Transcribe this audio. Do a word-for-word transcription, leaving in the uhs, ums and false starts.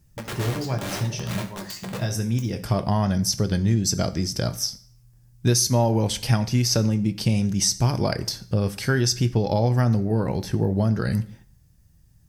worldwide attention as the media caught on and spread the news about these deaths. This small Welsh county suddenly became the spotlight of curious people all around the world who were wondering,